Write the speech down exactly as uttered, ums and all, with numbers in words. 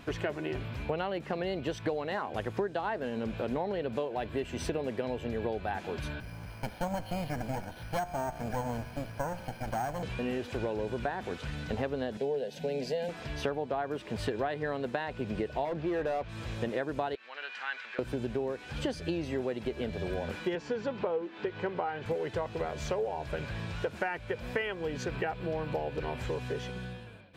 coming in? Well, not only coming in, just going out. Like if we're diving, in a, normally in a boat like this, you sit on the gunnels and you roll backwards. It's so much easier to be able to step off and go in feet first if you're diving than it is to roll over backwards. And having that door that swings in, several divers can sit right here on the back. You can get all geared up, then everybody one at a time can go through the door. It's just an easier way to get into the water. This is a boat that combines what we talk about so often, the fact that families have got more involved in offshore fishing.